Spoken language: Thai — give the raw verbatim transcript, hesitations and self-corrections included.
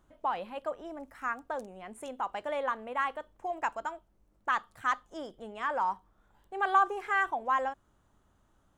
ปล่อยให้เก้าอี้มันค้างเติ่งอย่างนั้นซีนต่อไปก็เลยรันไม่ได้ก็พ่วงกับก็ต้องตัดคัดอีกอย่างเงี้ยเหรอนี่มันรอบที่ห้าของวันแล้ว